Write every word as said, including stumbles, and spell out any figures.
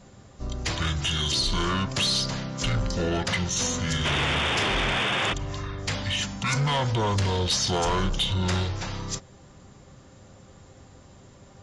Denn dir selbst die Worte fehlen. Ich bin an deiner Seite.